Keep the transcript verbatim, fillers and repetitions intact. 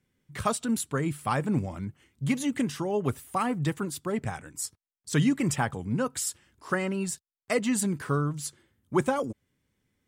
Custom Spray five in one gives you control with five different spray patterns, so you can tackle nooks, crannies, edges, and curves without